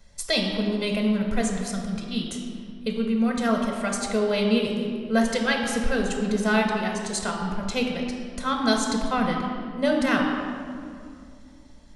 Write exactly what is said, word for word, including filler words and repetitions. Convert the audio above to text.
Think, when we make anyone a present of something to eat, it would be more delicate for us to go away immediately, lest it might be supposed we desired to be asked to stop and partake of it. Tom thus departed, no doubt,